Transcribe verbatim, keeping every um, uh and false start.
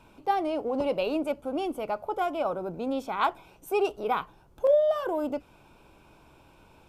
일단은 오늘의 메인 제품인 제가 코닥의 여러분 미니샷 쓰리 이라 폴라로이드